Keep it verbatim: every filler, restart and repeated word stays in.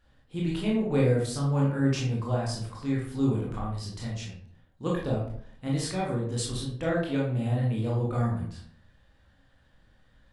He became aware of someone urging a glass of clear fluid upon his attention, looked up, and discovered this was a dark young man in a yellow garment.